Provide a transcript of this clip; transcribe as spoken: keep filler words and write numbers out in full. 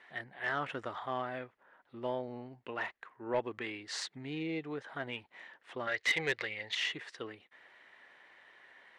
and out of the hive long black robber bees smeared with honey fly timidly and shiftily.